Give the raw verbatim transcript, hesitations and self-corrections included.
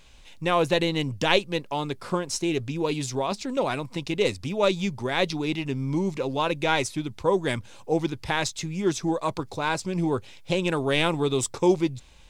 Now, is that an indictment on the current state of B Y U's roster? No, I don't think it is. B Y U graduated and moved a lot of guys through the program over the past two years who are upperclassmen, who are hanging around where those COVID